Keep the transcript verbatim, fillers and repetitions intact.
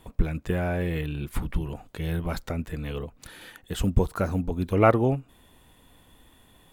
plantea el futuro, que es bastante negro. Es un podcast un poquito largo,